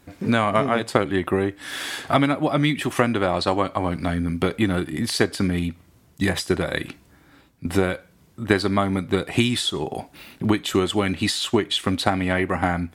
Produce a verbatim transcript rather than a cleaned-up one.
No, I, I totally agree. I mean, a mutual friend of ours, I won't, I won't name them, but, you know, he said to me yesterday that there's a moment that he saw, which was when he switched from Tammy Abraham